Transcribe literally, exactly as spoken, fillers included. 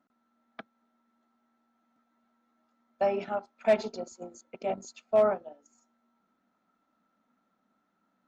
They have prejudices against foreigners.